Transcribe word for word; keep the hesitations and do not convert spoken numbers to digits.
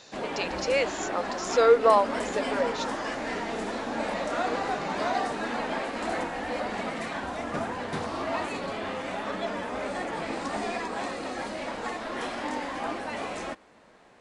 Indeed it is, after so long a separation.